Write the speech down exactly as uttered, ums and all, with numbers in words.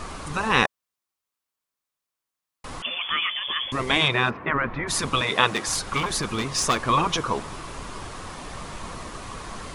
that remain as irreducibly and exclusively psychological.